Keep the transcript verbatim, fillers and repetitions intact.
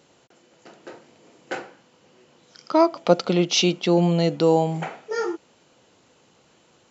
как подключить умный дом